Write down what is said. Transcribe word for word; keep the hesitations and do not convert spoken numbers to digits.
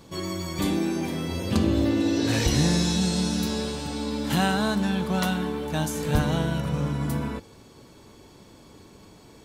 하늘과 따스하고